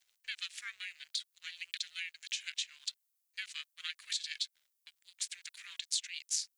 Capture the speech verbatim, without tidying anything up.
Never for a moment will I lingered alone in the churchyard. Never, when I quitted it, or walked through the crowded streets.